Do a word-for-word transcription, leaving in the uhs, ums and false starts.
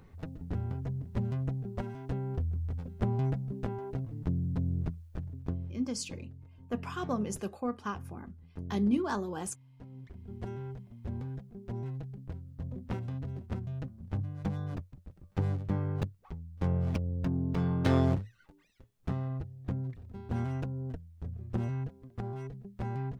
Industry. The problem is the core platform. A new L O S